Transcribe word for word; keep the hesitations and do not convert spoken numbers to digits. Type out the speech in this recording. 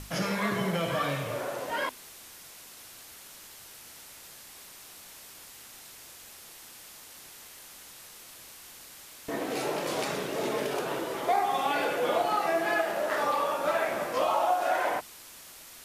Schon Übung dabei.